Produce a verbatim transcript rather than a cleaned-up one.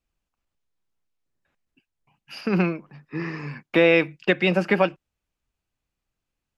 ¿Qué, qué piensas que falta?